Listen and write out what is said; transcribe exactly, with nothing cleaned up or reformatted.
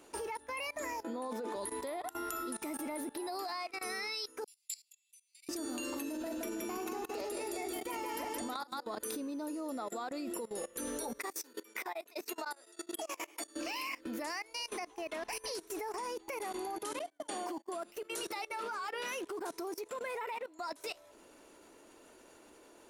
開かれない。なぜかって？いたずら好きの悪い子。女がこのままになってるんだ。まずは君のような悪い子をお菓子に変えてしまう。残念だけど一度入ったら戻れる。ここは君みたいな悪い子が閉じ込められる街。